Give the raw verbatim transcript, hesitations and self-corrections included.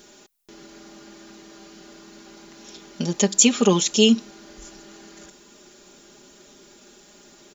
детектив русский